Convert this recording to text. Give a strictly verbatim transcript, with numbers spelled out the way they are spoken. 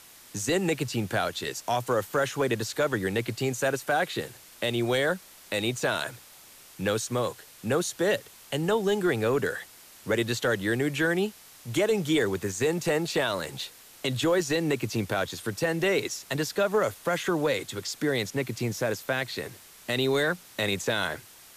Zyn nicotine pouches offer a fresh way to discover your nicotine satisfaction. Anywhere, anytime. No smoke, no spit, and no lingering odor. Ready to start your new journey? Get in gear with the Zyn ten Challenge. Enjoy Zyn nicotine pouches for ten days and discover a fresher way to experience nicotine satisfaction. Anywhere, anytime.